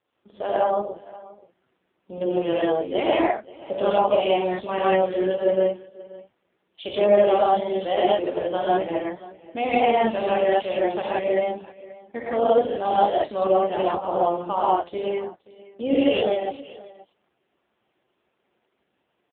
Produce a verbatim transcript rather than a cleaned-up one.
So, you're there. It's all okay, and smiled really. She turned it on in his bed with another dinner. Marianne tried to her tired. Her clothes and all that smoke and alcohol and hot, too. Usually,